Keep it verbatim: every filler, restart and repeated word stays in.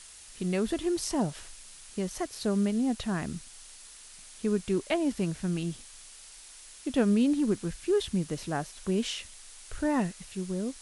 He knows it himself. He has said so many a time. He would do anything for me. You don't mean he would refuse me this last wish, prayer, if you will,